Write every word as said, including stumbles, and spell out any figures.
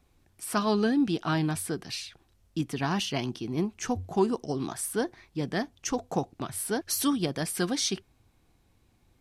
Sağlığın bir aynasıdır. İdrar renginin çok koyu olması ya da çok kokması, su ya da sıvı şeklinde